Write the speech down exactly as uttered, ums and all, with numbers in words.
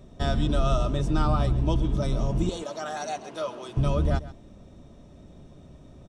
Have, you know, uh, I mean, it's not like most people say, oh, V eight, I gotta have that to go. Well, no, it got